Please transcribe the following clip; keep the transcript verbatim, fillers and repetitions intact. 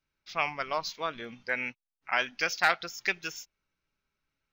from my lost volume, then I'll just have to skip this